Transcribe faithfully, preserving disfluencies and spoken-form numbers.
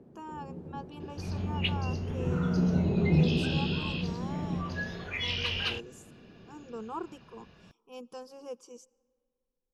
cuenta más bien la historia que, que decía por allá en, en lo que es en lo nórdico. Entonces existe